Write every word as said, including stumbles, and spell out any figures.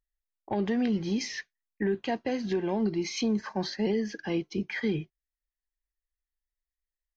En deux mille dix, le CAPES de langue des signes française a été créé.